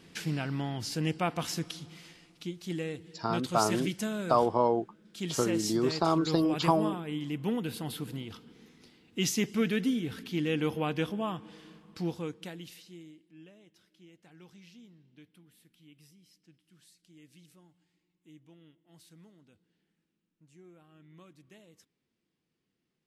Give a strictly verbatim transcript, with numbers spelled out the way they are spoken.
Finalement, ce n'est pas parce qu'il qu'il est notre serviteur qu'il cesse d'être le roi des rois, et il est bon de s'en souvenir. Et c'est peu de dire qu'il est le roi des rois pour qualifier l'être qui est à l'origine de tout ce qui existe, de tout ce qui est vivant et bon en ce monde. Dieu a un mode d'être